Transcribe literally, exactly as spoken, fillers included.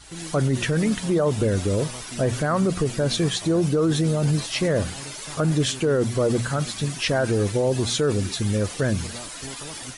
On returning to the albergo, I found the professor still dozing on his chair, undisturbed by the constant chatter of all the servants and their friends.